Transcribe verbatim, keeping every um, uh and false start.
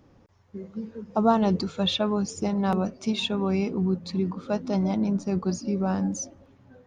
Abana dufasha bose ni abatishoboye ubu turi gufatanya n'inzego z'ibanze.